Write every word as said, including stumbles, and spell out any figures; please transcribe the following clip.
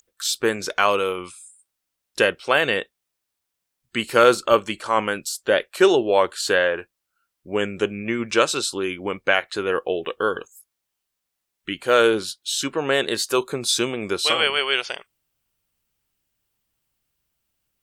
spins out of Dead Planet because of the comments that Kilowog said when the new Justice League went back to their old Earth. Because Superman is still consuming the sun. Wait, wait, wait, wait a second.